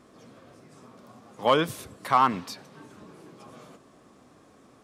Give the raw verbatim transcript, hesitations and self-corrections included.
Rolf Kahnt.